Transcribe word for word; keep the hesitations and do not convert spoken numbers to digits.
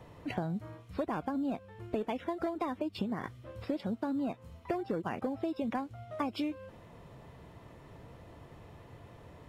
城福岛方面，北白川宫大飞骑马；茨城方面，东九馆宫飞剑罡。爱知